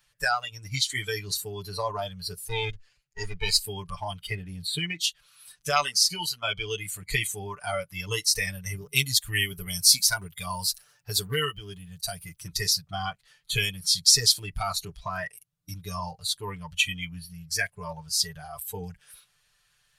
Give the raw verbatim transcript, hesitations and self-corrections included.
darling in the history of Eagles forwards, as I rate him as a third ever best forward behind Kennedy and Sumich. Darling's skills and mobility for a key forward are at the elite standard. He will end his career with around six hundred goals, has a rare ability to take a contested mark, turn and successfully pass to a player in goal. A scoring opportunity was the exact role of a centre forward.